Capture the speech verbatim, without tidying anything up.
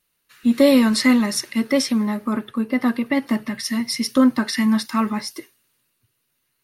Idee on selles, et esimene kord, kui kedagi petetakse, siis tuntakse ennast halvasti.